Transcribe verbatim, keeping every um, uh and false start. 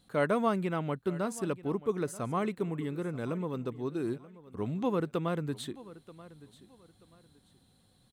கடன் வாங்கினா மட்டும் தான் சில பொறுப்புகள சமாளிக்க முடியுங்கிற நிலைமை வந்தபோது ரொம்ப வருத்தமா இருந்துச்சு.